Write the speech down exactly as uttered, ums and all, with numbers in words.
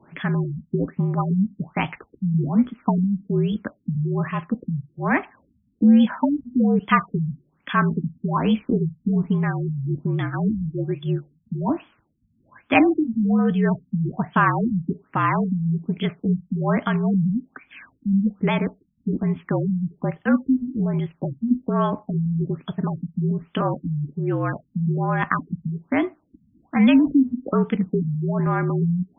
coming with one effect. You want to follow free, but you will have to pay more. The whole story package comes in twice. It is forty-nine ninety-nine. You reduce more. Then you download your file, zip file. You could just install it on your Mac. You just let it to install. You press open, and just press install, and you will automatically install into your Aurora application. And then you can just open with more normal